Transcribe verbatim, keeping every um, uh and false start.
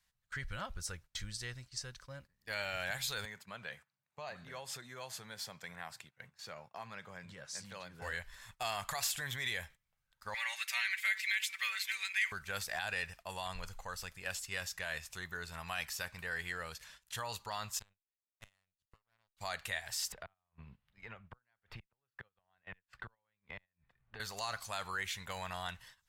creeping up. It's like Tuesday, I think you said, Clint. Uh, actually, I think it's Monday. But Monday. you also you also missed something in housekeeping, so I'm gonna go ahead and, yes, and fill in that. for you. Uh, Cross the Streams Media, growing all the time. In fact, you mentioned the Brothers Newland. They were just added, along with, of course, like the S T S guys, Three Beers and a Mic, Secondary Heroes, Charles Bronson, and podcast. Um, you know, Burn Appetit. The list goes on, and it's growing. And there's a lot of collaboration going on.